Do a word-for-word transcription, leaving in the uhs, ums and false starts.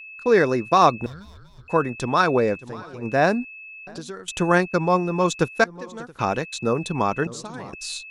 Clearly Wagner, according to my way of thinking then, deserves to rank among the most effective narcotics known to modern science.